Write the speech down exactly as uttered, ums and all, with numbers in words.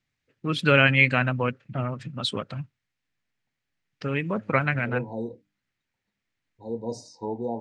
उस दौरान ये गाना बहुत फेमस हुआ था। तो ये बहुत पुराना गाना चलो है। भाई, भाई बस हो गया।